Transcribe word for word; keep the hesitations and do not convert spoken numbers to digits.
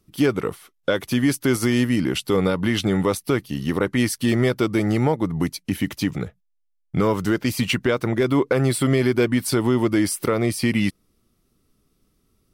кедров, активисты заявили, что на Ближнем Востоке европейские методы не могут быть эффективны. Но в две тысячи пятом году они сумели добиться вывода из страны Сирии